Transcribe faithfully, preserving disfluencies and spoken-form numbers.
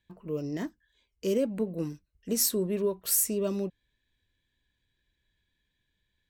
lwonna era ebbugumu lisuubirwa okusiiba mu